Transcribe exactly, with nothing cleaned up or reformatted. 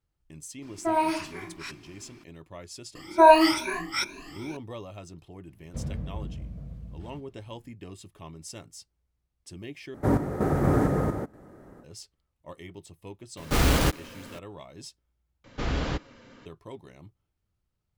and seamlessly integrates with adjacent enterprise systems. Blue Umbrella has employed advanced technology, along with a healthy dose of common sense, to make sure are able to focus on the issues that arise, their program,